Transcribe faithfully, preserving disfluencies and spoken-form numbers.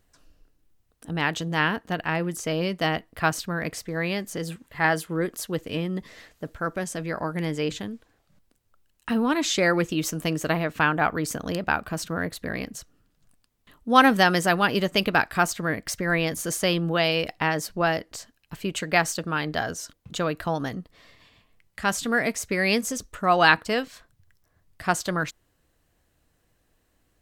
Imagine that, that I would say that customer experience is has roots within the purpose of your organization. I want to share with you some things that I have found out recently about customer experience. One of them is I want you to think about customer experience the same way as what a future guest of mine does, Joey Coleman. Customer experience is proactive. Customer